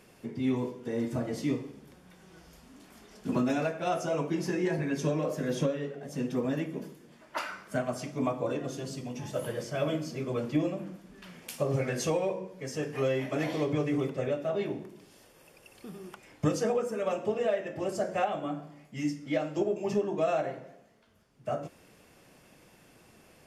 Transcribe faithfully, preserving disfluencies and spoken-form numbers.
El tío de él falleció. Lo mandan a la casa, a los quince días regresó, se regresó al centro médico San Francisco de Macorís, no sé si muchos hasta ya saben, siglo veintiuno. Cuando regresó, que se, el médico lo vio, dijo, y todavía está vivo. Pero ese joven se levantó de ahí, después de esa cama, y, y anduvo en muchos lugares, dando